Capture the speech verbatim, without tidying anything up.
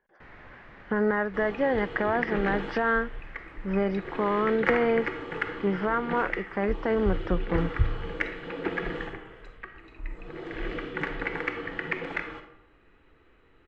Ronaldo yagiranye akabazo na Jan Vertonghen bivamo ikarita y'umutuku.